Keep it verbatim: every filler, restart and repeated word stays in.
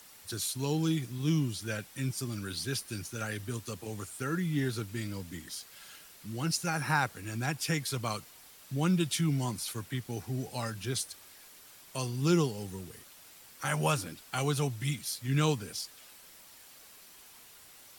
to slowly lose that insulin resistance that I had built up over thirty years of being obese. Once that happened, and that takes about one to two months for people who are just a little overweight. I wasn't. I was obese. You know this.